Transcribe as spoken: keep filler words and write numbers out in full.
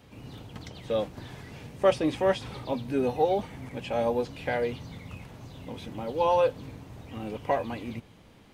So first things first, I'll do the hole, which I always carry always in my wallet as a part of my E D.